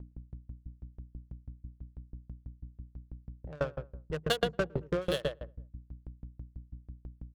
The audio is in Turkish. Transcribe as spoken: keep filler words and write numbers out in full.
Ya tabii tabii şöyle.